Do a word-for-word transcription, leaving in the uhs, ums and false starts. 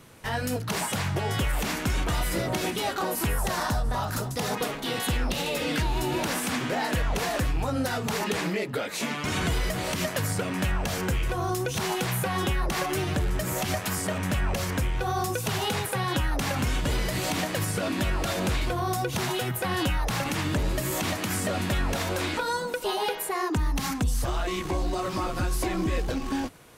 안고 마스오에게 거기서 막것도 벗기 생긴 Better better 못 나오려 내가 힘 Bullshit 사랑하니 Bullshit 사랑하니 Bullshit 사랑하니 Bullshit 사랑하니 Sayıp olarmadan sen bedin